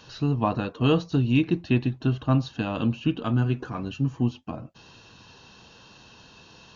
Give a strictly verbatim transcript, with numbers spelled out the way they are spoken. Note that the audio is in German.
Wechsel war der teuerste je getätigte Transfer im südamerikanischen Fußball.